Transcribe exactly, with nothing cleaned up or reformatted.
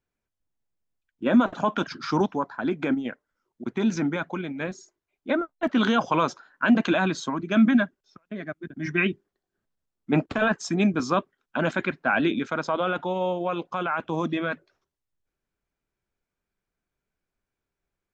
يا اما تحط ش- شروط واضحه للجميع وتلزم بيها كل الناس، يا اما تلغيها وخلاص. عندك الاهلي السعودي جنبنا، السعوديه جنبنا مش بعيد. من ثلاث سنين بالظبط انا فاكر تعليق لفارس عبد الله، قال لك اوه والقلعه هدمت.